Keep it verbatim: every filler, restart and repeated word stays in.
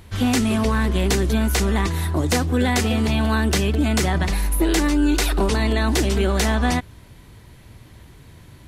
Kene wange no jensula oja kulage ne wange byendaba simanyi omana webyo olaba